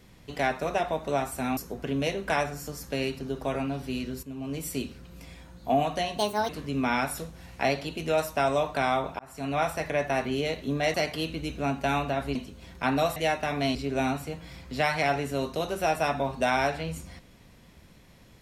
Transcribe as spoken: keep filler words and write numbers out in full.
A toda a população o primeiro caso suspeito do coronavírus no município. Ontem, dezoito de março, a equipe do hospital local acionou a secretaria e a equipe de plantão da vigilância. A nossa imediatamente vigilância já realizou todas as abordagens